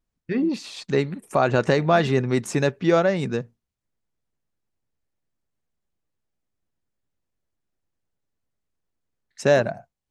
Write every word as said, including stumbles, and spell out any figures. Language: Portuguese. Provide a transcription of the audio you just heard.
Ixi, nem me fala, já até imagino. Medicina é pior ainda. Será?